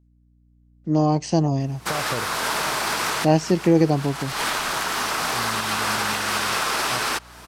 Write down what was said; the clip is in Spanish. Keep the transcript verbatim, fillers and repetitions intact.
No, Axa no era. Cácer. Cácer creo que tampoco.